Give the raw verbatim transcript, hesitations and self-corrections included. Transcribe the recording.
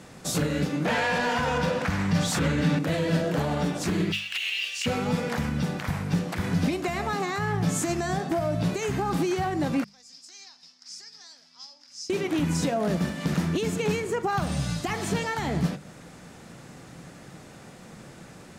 Mine damer og herrer, se med på D K fire, når vi præsenterer Syng med og Tidlighedsshowet. I skal hilse på dansingerne.